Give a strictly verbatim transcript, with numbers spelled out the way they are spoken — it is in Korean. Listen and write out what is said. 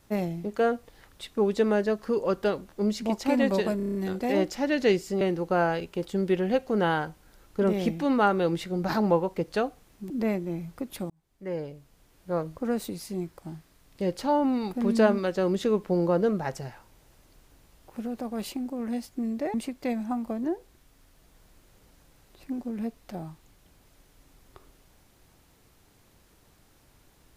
네. 그러니까 집에 오자마자 그 어떤 음식이 먹기는 차려져, 먹었는데 네, 차려져 있으니 누가 이렇게 준비를 했구나. 그런 네. 기쁜 마음에 음식을 막 먹었겠죠? 네네, 그쵸. 네. 그럼, 그럴 수 있으니까. 네, 처음 근... 보자마자 음식을 본 거는 맞아요. 그러다가 신고를 했는데 음식 때문에 한 거는 신고를 했다.